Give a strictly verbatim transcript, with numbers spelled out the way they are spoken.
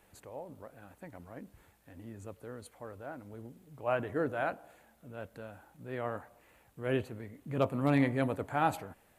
installed, I think I'm right, and he is up there as part of that, and we're glad to hear that, that uh, they are ready to be, get up and running again with the pastor.